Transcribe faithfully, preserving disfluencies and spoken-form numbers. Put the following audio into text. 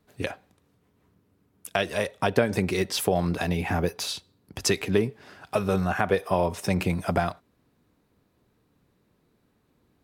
Yeah. I, I, I don't think it's formed any habits particularly, other than the habit of thinking about